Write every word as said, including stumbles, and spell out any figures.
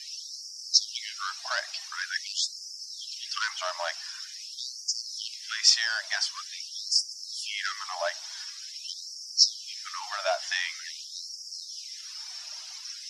You are quick, right? Like, there's times where I'm like, place here, and guess what? The feet, I'm gonna like, even over that thing.